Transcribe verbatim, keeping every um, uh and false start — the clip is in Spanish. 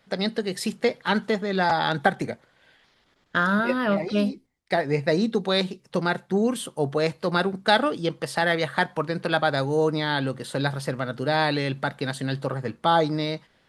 que existe antes de la Antártica. Ah, Desde ok. ahí, ca- desde ahí tú puedes tomar tours o puedes tomar un carro y empezar a viajar por dentro de la Patagonia, lo que son las reservas naturales, el Parque Nacional Torres del Paine.